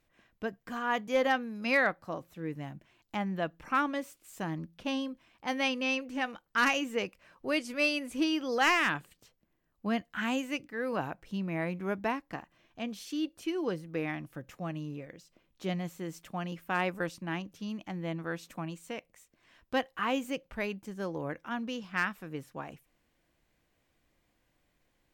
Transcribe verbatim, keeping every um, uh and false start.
But God did a miracle through them, and the promised son came, and they named him Isaac, which means he laughed. When Isaac grew up, he married Rebekah, and she too was barren for twenty years. Genesis twenty-five, verse nineteen, and then verse twenty-six. But Isaac prayed to the Lord on behalf of his wife.